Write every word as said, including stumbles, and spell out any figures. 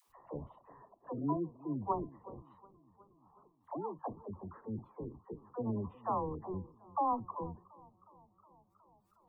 It makes you wait. I love such little creatures that swim and shoal and sparkle.